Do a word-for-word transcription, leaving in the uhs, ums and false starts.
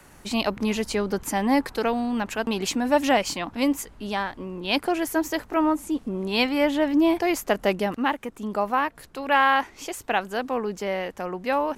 Później obniżyć ją do ceny, którą na przykład mieliśmy we wrześniu. Więc ja nie korzystam z tych promocji, nie wierzę w nie. To jest strategia marketingowa, która się sprawdza, bo ludzie to lubią.